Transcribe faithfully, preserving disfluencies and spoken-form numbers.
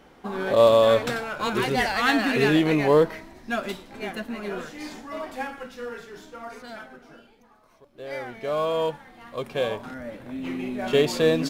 Uh, does it, does it even work? No, it, it definitely works. Room temperature is your starting temperature. There we go. Okay. Jason.